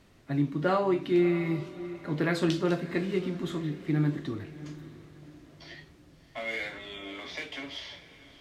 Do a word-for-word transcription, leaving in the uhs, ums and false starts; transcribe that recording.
Al imputado hay que cautelar solicitó a la Fiscalía y que impuso finalmente el tribunal. A ver, los hechos